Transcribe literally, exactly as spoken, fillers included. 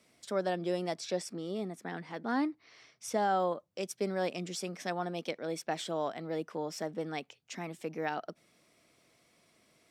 store that I'm doing that's just me and it's my own headline. So it's been really interesting because I want to make it really special and really cool. So I've been like trying to figure out a